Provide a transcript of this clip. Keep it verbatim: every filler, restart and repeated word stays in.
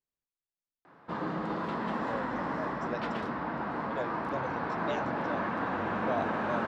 collecting, you know, none of them, they haven't done, but um,